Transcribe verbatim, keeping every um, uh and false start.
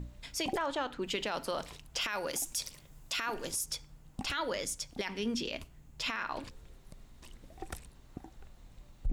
所以道教图就叫做 Taoist Taoist Taoist 两个音节 Tao